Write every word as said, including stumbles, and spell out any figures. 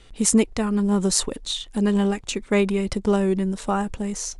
He snicked down another switch, and an electric radiator glowed in the fireplace.